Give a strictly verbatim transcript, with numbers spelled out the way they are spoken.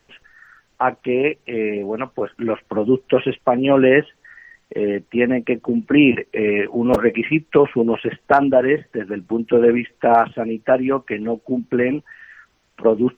a que, eh, bueno, pues los productos españoles eh, tienen que cumplir eh, unos requisitos, unos estándares desde el punto de vista sanitario que no cumplen productos